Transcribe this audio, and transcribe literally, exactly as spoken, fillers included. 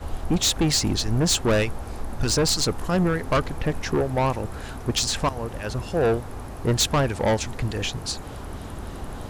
Each species, in this way, possesses a primary architectural model which is followed as a whole in spite of altered conditions.